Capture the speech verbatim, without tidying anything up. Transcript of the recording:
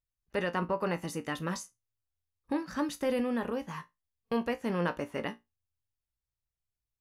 Pero tampoco necesitas más. Un hámster en una rueda, un pez en una pecera.